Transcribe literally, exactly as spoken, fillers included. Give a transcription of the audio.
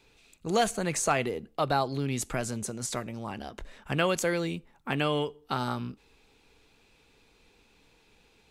less than excited about Looney's presence in the starting lineup. I know it's early. I know um,